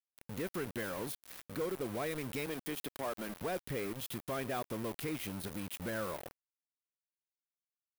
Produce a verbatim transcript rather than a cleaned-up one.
different barrels, go to the Wyoming Game and Fish Department webpage to find out the locations of each barrel.